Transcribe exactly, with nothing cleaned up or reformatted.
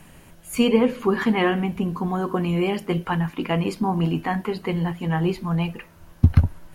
Shearer fue generalmente incómodo con ideas del panafricanismo o militantes del nacionalismo negro.